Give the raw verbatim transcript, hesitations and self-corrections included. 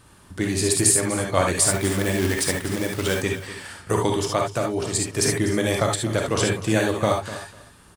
tyypillisesti semmoinen kahdeksankymmentä yhdeksänkymmentä prosentin rokotuskattavuus, niin sitten se kymmenen kaksikymmentä prosenttia, joka